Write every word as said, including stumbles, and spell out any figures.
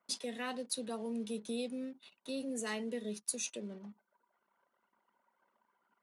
sich geradezu darum gegeben, gegen seinen Bericht zu stimmen.